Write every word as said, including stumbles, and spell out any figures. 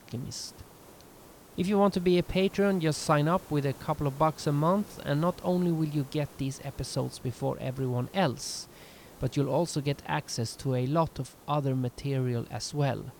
Alchemist. If you want to be a patron, just sign up with a couple of bucks a month, and not only will you get these episodes before everyone else, but you'll also get access to a lot of other material as well.